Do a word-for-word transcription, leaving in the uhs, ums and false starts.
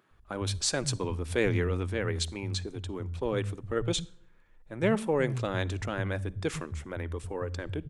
I was sensible of the failure of the various means hitherto employed for the purpose, and therefore inclined to try a method different from any before attempted.